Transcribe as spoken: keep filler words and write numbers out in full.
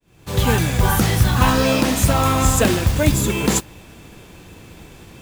Killers, Halloween songs, celebrate super.